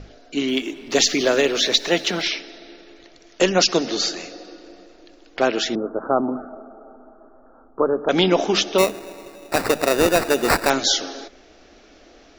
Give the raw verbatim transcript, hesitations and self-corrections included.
y desfiladeros estrechos, Él nos conduce, claro, si nos dejamos, por el camino justo hacia praderas de descanso,